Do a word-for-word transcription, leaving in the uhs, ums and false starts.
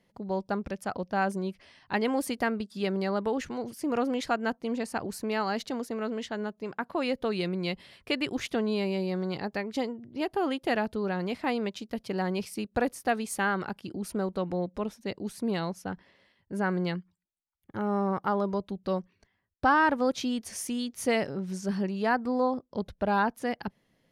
Bol tam predsa otáznik a nemusí tam byť jemne, lebo už musím rozmýšľať nad tým, že sa usmial a ešte musím rozmýšľať nad tým, ako je to jemne, kedy už to nie je jemne. A takže je to literatúra, nechajme čitateľa, nech si predstaví sám, aký úsmev to bol, proste usmial sa za mňa. Uh, alebo tuto. Pár vlčíc síce vzhliadlo od práce a